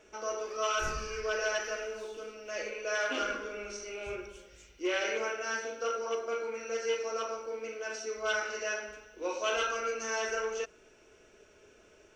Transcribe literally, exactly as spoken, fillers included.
ولا تموتن إلا وأنتم مسلمون. يا أيها الناس اتقوا ربكم الذي خلقكم من نفس واحدة وخلق منها زوجها